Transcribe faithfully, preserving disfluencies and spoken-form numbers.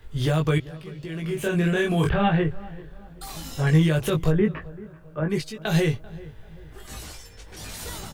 या बैठकीत देणगीचा निर्णय मोठा आहे आणि याचं फलित अनिश्चित आहे.